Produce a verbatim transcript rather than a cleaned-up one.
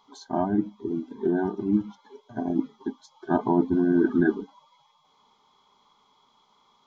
The sound in the air reached an extraordinary level.